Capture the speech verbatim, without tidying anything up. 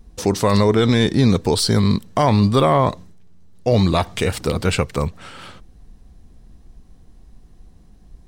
fortfarande, och den är inne på sin andra omlack efter att jag köpte den.